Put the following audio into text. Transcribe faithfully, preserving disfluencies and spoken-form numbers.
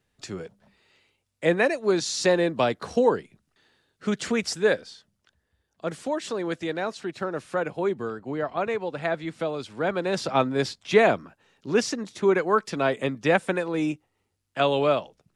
to it. And then it was sent in by Corey, who tweets this. Unfortunately, with the announced return of Fred Hoiberg, we are unable to have you fellas reminisce on this gem. Listened to it at work tonight and definitely LOL'd.